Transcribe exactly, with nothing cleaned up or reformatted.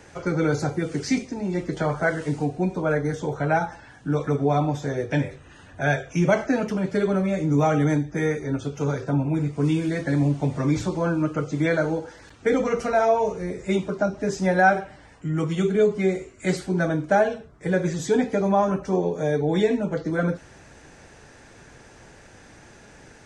Parte de los desafíos que existen y hay que trabajar en conjunto para que eso ojalá lo, lo podamos eh, tener. Uh, y parte de nuestro Ministerio de Economía, indudablemente, eh, nosotros estamos muy disponibles, tenemos un compromiso con nuestro archipiélago, pero por otro lado eh, es importante señalar lo que yo creo que es fundamental en las decisiones que ha tomado nuestro eh, gobierno, particularmente